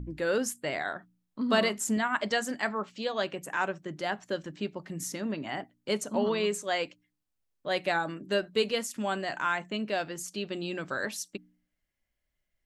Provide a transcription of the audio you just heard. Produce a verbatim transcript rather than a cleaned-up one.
goes there, mm-hmm. but it's not, it doesn't ever feel like it's out of the depth of the people consuming it. It's mm-hmm. always like, like um the biggest one that I think of is Steven Universe.